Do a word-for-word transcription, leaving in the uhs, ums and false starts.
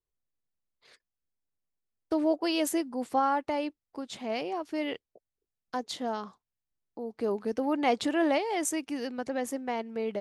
तो वो कोई ऐसे गुफा टाइप कुछ है या फिर? अच्छा। ओके ओके, तो वो नेचुरल है या ऐसे कि मतलब ऐसे मैन मेड